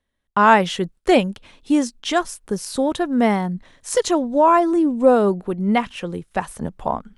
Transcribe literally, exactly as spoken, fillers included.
I should think he is just the sort of man such a wily rogue would naturally fasten upon.